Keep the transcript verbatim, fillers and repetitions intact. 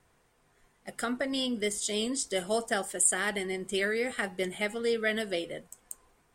Accompanying this change, the hotel facade and interior have been heavily renovated.